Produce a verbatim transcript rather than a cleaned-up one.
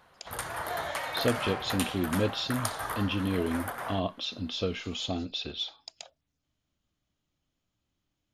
Subjects include medicine, engineering, arts and social sciences.